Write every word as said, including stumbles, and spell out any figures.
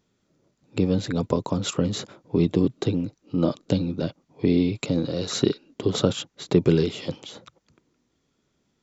Given Singapore's constraints, we do think not think that we can accede to such stipulations.